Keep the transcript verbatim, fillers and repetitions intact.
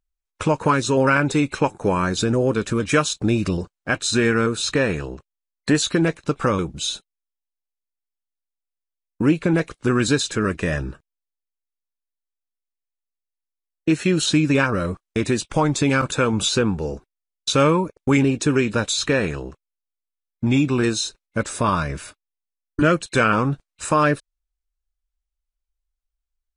clockwise or anti-clockwise in order to adjust needle, at zero scale. Disconnect the probes. Reconnect the resistor again. If you see the arrow, it is pointing out ohm symbol. So, we need to read that scale. Needle is, at five. Note down, five.